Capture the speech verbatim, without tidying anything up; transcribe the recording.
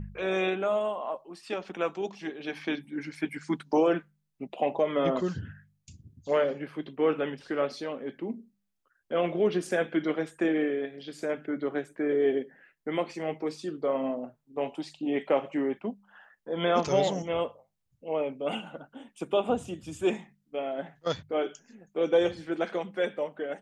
Et là, aussi avec la boxe, j'ai j'ai fait, je fais du football. Je prends comme C'est euh, cool. ouais, du football, de la musculation et tout. Et en gros, j'essaie un peu de rester, j'essaie un peu de rester le maximum possible dans, dans tout ce qui est cardio et tout. Et mais Ouais, t'as avant, raison. mais, ouais, ben, c'est pas facile, tu sais. Ben, Ouais. toi, toi, d'ailleurs, tu fais de la compète, donc.